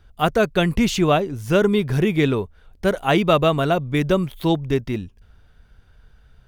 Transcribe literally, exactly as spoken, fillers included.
आता कंठीशिवाय जर मी घरी गेलो तर आईबाबा मला बेदम चोप देतील.